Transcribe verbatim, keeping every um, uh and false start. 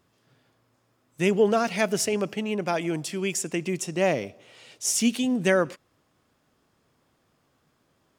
They will not have the same opinion about you in two weeks that they do today. Seeking their